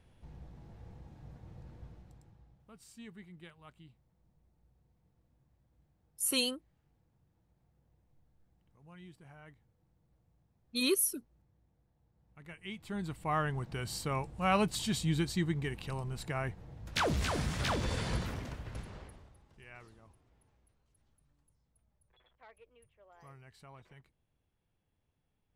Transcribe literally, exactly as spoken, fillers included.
Let's see if we can get lucky. Sim. I want to use the hag. Isso. I got eight turns of firing with this, so well, let's just use it. See if we can get a kill on this guy. Yeah, there we go. Target neutralized. On an X L, I think.